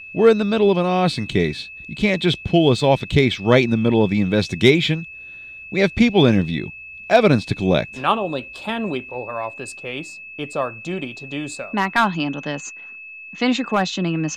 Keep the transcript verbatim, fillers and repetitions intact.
We're in the middle of an arson case. You can't just pull us off a case right in the middle of the investigation. We have people to interview, evidence to collect. Not only can we pull her off this case, it's our duty to do so. Mac, I'll handle this. Finish your questioning, Miss